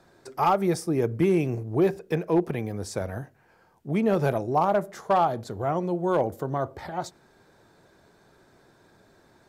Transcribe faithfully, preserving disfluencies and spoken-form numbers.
Obviously, a being with an opening in the center. We know that a lot of tribes around the world from our past